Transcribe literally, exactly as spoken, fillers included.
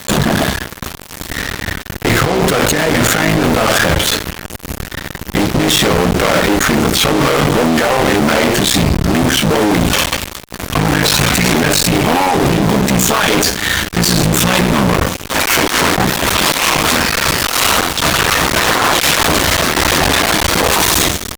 Ik hoop dat jij een fijne dag hebt. Ik mis jou, ik vind het zo leuk om jou en mij te zien. Liefst Bowie. Oh, that's, that's the oh, you booked the flight. This is the flight number.